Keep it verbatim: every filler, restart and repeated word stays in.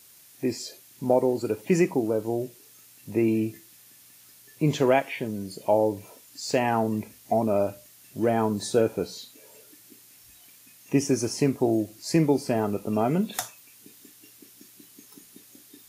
this models at a physical level the interactions of sound on a round surface. This is a simple cymbal sound at the moment.